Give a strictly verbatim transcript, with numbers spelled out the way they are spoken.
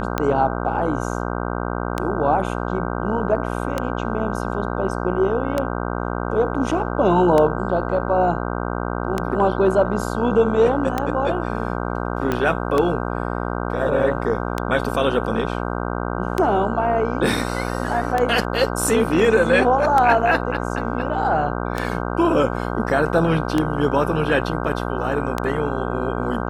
E, rapaz, eu acho que num lugar diferente mesmo, se fosse pra escolher, eu ia, eu ia pro Japão logo, já que é pra uma coisa absurda mesmo, né? Bora. Pro Japão? Caraca. É. Mas tu fala japonês? Não, mas aí... Mas, mas se vira, né? Enrolar, né? Tem que se virar. Porra, o cara tá num time, me bota num jatinho particular e não tem um, um, um